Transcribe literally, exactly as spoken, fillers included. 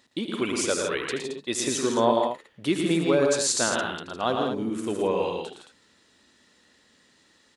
Equally celebrated is his remark, "Give me where to stand, and I will move the world."